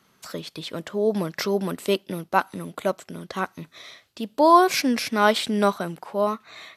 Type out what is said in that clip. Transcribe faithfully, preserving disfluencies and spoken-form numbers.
Richtig, und toben und schoben und fickten und backten und klopften und hackten. Die Burschen schnarchten noch im Chor,